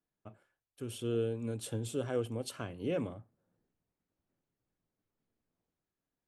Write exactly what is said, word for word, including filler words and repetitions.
就是那城市还有什么产业吗？